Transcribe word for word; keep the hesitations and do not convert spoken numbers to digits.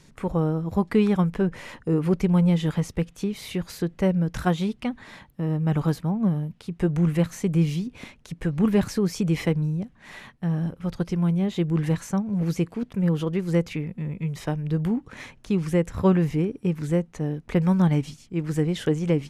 pour euh, recueillir un peu euh, vos témoignages respectifs sur ce thème tragique, euh, malheureusement, euh, qui peut bouleverser des vies, qui peut bouleverser aussi des familles. Euh, votre témoignage est bouleversant, on vous écoute, mais aujourd'hui vous êtes une, une femme debout, qui vous êtes relevée et vous êtes euh, pleinement dans la vie, et vous avez choisi la vie.